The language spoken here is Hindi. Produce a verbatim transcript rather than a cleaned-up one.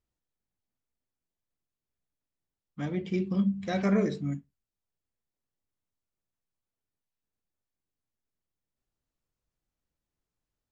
मैं भी ठीक हूँ। क्या कर रहे हो इसमें?